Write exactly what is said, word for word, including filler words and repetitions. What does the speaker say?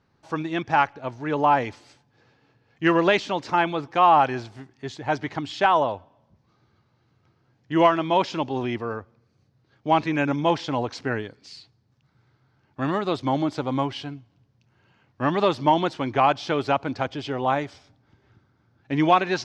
from the impact of real life. Your relational time with God is, is, has become shallow. You are an emotional believer wanting an emotional experience. Remember those moments of emotion? Remember those moments when God shows up and touches your life? And you want to just